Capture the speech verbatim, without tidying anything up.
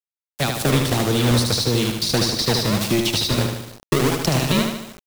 our footy club and he wants to see, see success in the future. So we're happy.